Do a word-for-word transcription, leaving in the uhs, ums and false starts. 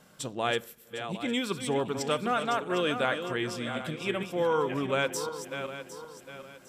to life. He can use absorb and stuff. Not not really that crazy. You can eat him for roulettes.